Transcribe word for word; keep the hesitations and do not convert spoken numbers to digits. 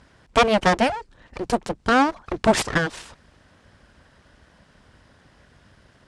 Danny had dat in en trok de paal en poeste af.